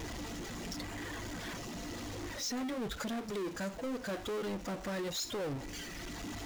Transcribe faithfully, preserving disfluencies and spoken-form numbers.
Салют, корабли какой, которые попали в стол?